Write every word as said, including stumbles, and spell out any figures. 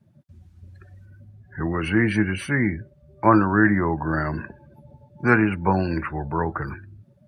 It was easy to see on the radiogram that his bones were broken.